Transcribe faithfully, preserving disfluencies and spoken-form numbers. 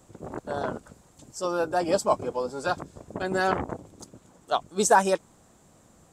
Uh, så det, det er gøy å smake på det, synes jeg. Men uh, ja, hvis det er helt